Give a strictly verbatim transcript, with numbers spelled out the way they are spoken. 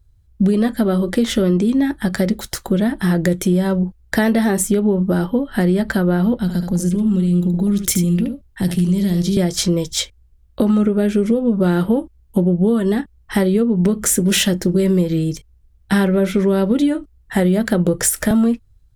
bwine akabaho k'eshonda akarikutukura ahagati yaabwo kandi ahansi y'obwo bubaho hariyo akabaho akakozirwe omu muringo gw'orutindo akaine erangi ya kinekye. Omu rubaju rw'obubaho obu bwona hariyo obubokisi bushatu bwemereire. Aha rubaju rwa buryo hariyo akabokisi kamwe